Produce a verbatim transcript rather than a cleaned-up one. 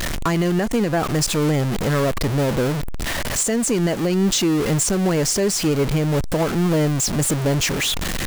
"I know nothing about Mister Lin," interrupted Milburgh, sensing that Ling Chu in some way associated him with Thornton Lyne's misadventures.